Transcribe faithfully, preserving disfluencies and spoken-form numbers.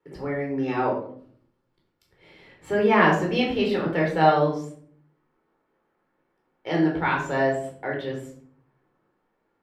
It's wearing me out. So yeah, so being patient with ourselves in the process are just